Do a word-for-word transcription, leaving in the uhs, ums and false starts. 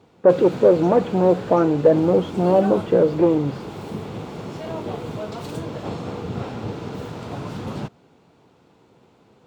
but it was much more fun than most normal chess games.